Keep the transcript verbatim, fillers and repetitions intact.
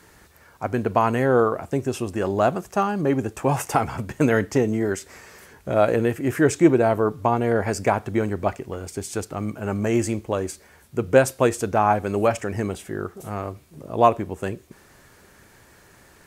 I've been to Bonaire, I think this was the eleventh time, maybe the twelfth time I've been there in ten years. Uh, and if, if you're a scuba diver, Bonaire has got to be on your bucket list. It's just um, an amazing place. The best place to dive in the Western Hemisphere, uh, a lot of people think.